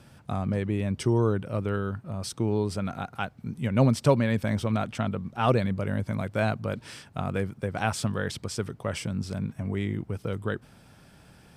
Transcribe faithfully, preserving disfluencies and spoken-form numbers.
uh, maybe, and toured other uh, schools. And I, I, you know, no one's told me anything, so I'm not trying to out anybody or anything like that. But uh, they've they've asked some very specific questions, and and we with a great